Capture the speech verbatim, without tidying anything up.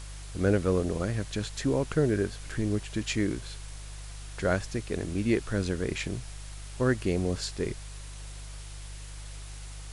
The men of Illinois have just two alternatives between which to choose: drastic and immediate preservation, or a gameless state.